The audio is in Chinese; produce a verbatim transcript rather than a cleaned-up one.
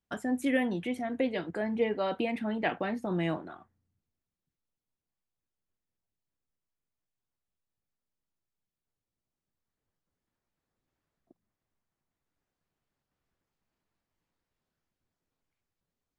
好像记着你之前背景跟这个编程一点关系都没有呢。